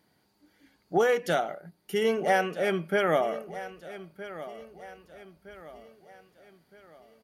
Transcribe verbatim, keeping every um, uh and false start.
Waiter, king and emperor.